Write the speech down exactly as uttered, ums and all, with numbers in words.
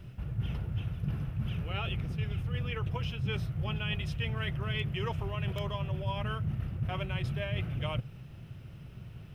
Well, you can see the three liter pushes this one ninety Stingray great. Beautiful running boat on the water. Have a nice day. God